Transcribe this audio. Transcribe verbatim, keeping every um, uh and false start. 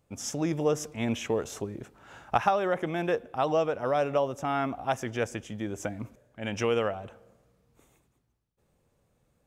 sleeveless and short sleeve. I highly recommend it. I love it. I ride it all the time. I suggest that you do the same and enjoy the ride.